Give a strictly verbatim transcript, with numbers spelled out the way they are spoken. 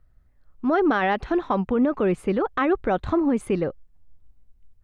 মই মাৰাথন সম্পূৰ্ণ কৰিছিলোঁ আৰু প্ৰথম হৈছিলোঁ।